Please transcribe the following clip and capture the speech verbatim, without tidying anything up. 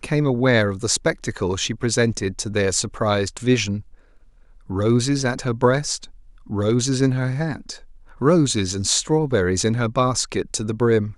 became aware of the spectacle she presented to their surprised vision. Roses at her breast, roses in her hat, roses and strawberries in her basket to the brim.